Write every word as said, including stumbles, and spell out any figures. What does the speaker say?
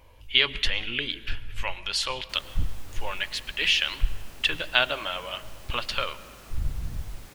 he obtained leave from the Sultan for an expedition to the Adamawa Plateau.